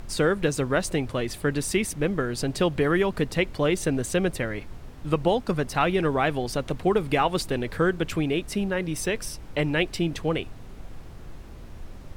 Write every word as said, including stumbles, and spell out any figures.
served as a resting place for deceased members until burial could take place in the cemetery. The bulk of Italian arrivals at the port of Galveston occurred between eighteen ninety-six and nineteen twenty.